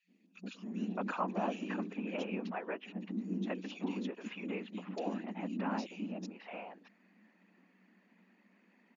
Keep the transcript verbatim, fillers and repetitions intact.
A comrade, Company A of my regiment, had been wounded a few days before and had died in the enemy's hands.